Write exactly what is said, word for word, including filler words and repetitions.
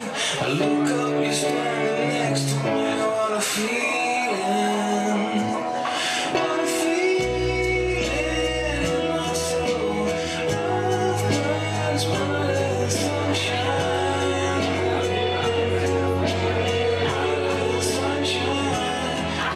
I look up, you're standing next to me. What a feeling, what a feeling in my soul. Love burns bright as sunshine, bright as sunshine.